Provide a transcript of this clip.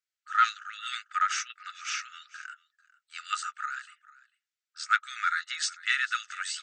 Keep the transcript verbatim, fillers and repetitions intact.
Крал рулон парашютного шелка. Его забрали. Знакомый радист передал друзьям.